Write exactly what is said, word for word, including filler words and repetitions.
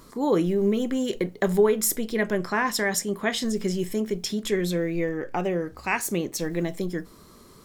school. You maybe avoid speaking up in class or asking questions because you think the teachers or your other classmates are going to think you're